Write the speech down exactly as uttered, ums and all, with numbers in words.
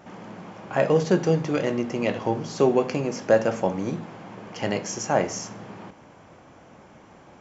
I also don't do anything at home so working is better for me can exercise